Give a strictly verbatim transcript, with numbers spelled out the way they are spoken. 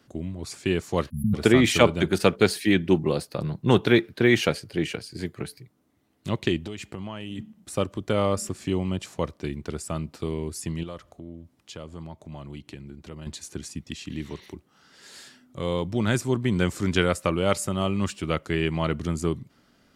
Cum? O să fie foarte interesant. treizeci și șapte, că s-ar putea să fie dublu asta, nu? Nu, treizeci și șase, treizeci și șase, zic prostii. Ok, doisprezece mai s-ar putea să fie un meci foarte interesant, similar cu ce avem acum în weekend între Manchester City și Liverpool. Bun, hai să vorbim de înfrângerea asta lui Arsenal. Nu știu dacă e mare brânză